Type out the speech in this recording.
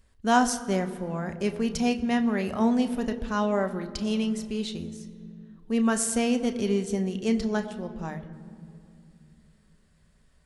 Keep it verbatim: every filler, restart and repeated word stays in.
Thus, therefore, if we take memory only for the power of retaining species, we must say that it is in the intellectual part.